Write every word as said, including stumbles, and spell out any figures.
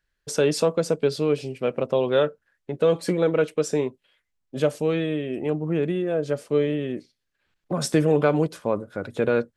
sair só com essa pessoa, a gente vai pra tal lugar. Então eu consigo lembrar, tipo assim, já foi em hamburgueria, já foi. Nossa, teve um lugar muito foda, cara, que era